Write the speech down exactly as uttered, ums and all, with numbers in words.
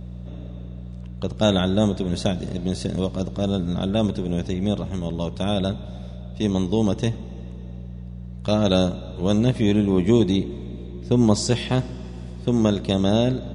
قد قال العلامة ابن سعد ابن س... وقد قال العلامة ابن عثيمين رحمه الله تعالى في منظومته، قال: والنفي للوجود ثم الصحة ثم الكمال